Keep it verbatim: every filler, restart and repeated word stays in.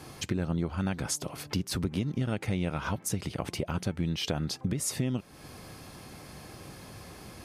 Spielerin Johanna Gastorf, die zu Beginn ihrer Karriere hauptsächlich auf Theaterbühnen stand, bis Film